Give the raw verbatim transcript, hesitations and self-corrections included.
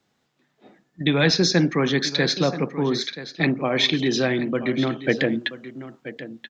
Devices and projects Tesla proposed and partially designed but did not patent.